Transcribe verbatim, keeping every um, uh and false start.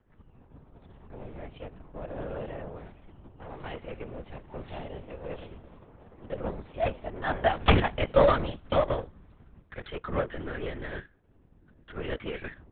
Gaskiya más de que muchas cosas en el ver de Rusia y Fernanda, fíjate todo a mí, todo, ¿cachai? Como que no había nada, sobre la tierra.